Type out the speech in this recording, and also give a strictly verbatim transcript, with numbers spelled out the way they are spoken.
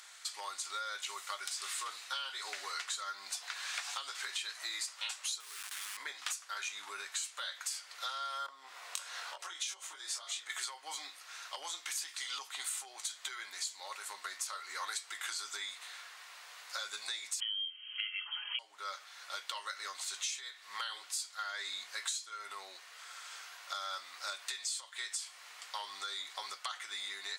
Spline to there, joypad into the front, and it all works. And and the picture is absolutely mint, as you would expect. Um, I'm pretty chuffed with this actually, because I wasn't I wasn't particularly looking forward to doing this mod, if I'm being totally honest, because of the uh, the need to solder uh, directly onto the chip, mount a external um, uh, D I N socket on the on the back of the unit,